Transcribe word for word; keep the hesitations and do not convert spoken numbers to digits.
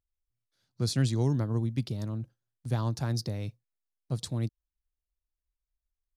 Listeners, you'll remember we began on Valentine's Day of twenty